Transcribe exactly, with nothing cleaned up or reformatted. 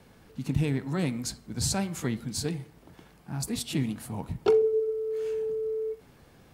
you can hear it rings with the same frequency as this tuning fork.